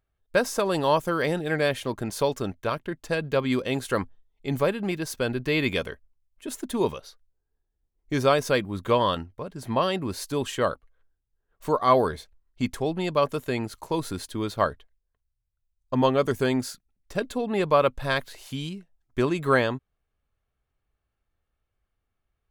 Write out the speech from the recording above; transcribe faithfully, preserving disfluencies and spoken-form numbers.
Best-selling author and international consultant Doctor Ted W. Engstrom invited me to spend a day together, just the two of us. His eyesight was gone, but his mind was still sharp. For hours, he told me about the things closest to his heart. Among other things, Ted told me about a pact he, Billy Graham,